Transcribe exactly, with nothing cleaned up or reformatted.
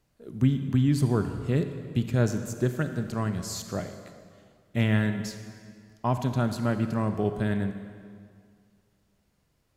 We, we use the word hit because it's different than throwing a strike. And oftentimes you might be throwing a bullpen and